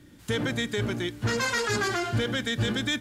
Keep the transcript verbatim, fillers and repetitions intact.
Tippity tippity. Tippity tippity.